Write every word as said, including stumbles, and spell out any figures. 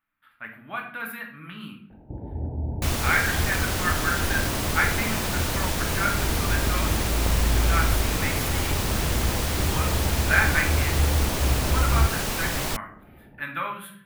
Like, what does it mean? I understand the part where it says, I came into this world for judgment so that those who do not see may see. Well, that I get. What about the second part? And those